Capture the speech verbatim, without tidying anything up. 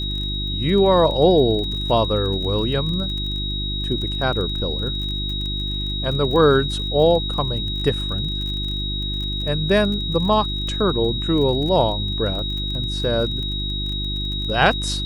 "You are old, Father William," to the caterpillar, and the words all coming different. And then the Mock Turtle drew a long breath and said, "That's